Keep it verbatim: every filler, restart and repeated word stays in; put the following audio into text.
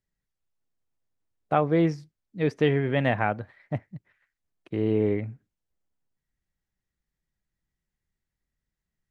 Talvez eu esteja vivendo errado. Que